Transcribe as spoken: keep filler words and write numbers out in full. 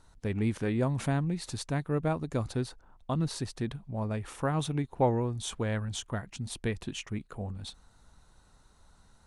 They leave their young families to stagger about the gutters, unassisted, while they frowsily quarrel and swear and scratch and spit at street corners.